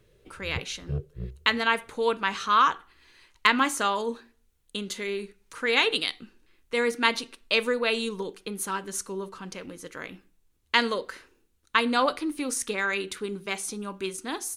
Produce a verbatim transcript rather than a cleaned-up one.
creation. And then I've poured my heart and my soul into creating it. There is magic everywhere you look inside the School of Content Wizardry. And look, I know it can feel scary to invest in your business